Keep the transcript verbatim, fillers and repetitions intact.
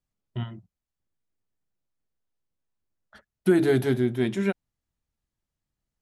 嗯，对对对对对，就是。